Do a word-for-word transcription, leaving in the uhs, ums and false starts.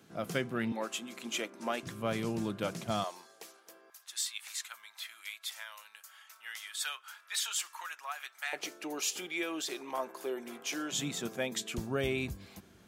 uh, February and March, and you can check mike viola dot com to see if he's coming to a town near you. So this was recorded live at Magic Door Studios in Montclair, New Jersey. So thanks to Ray